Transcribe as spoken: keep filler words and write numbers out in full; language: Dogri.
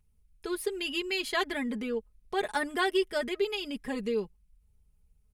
तुस मिगी म्हेशा द्रंडदे ओ पर अनघा गी कदें बी नेईं निक्खरदे ओ।